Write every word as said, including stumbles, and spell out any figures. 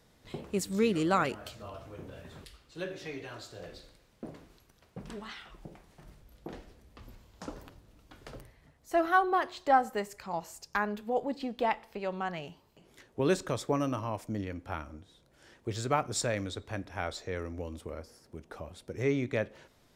is really like. So let me show you downstairs. Wow. So how much does this cost, and what would you get for your money? Well, this costs one and a half million pounds, which is about the same as a penthouse here in Wandsworth would cost. But here you get